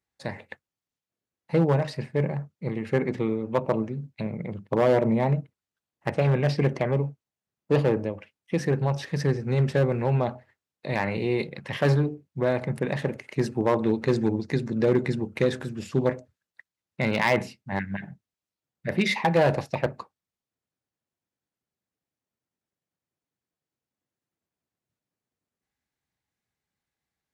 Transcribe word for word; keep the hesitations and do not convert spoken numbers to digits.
سهل. هو نفس الفرقة اللي فرقة البطل دي يعني البايرن يعني هتعمل نفس اللي بتعمله وياخد الدوري. خسرت ماتش، خسرت اتنين بسبب إن هما يعني إيه تخاذلوا، لكن في الآخر كسبوا برضه، كسبوا كسبوا الدوري، كسبوا الكاس، كسبوا السوبر. يعني عادي، ما ما- مفيش حاجة تستحق.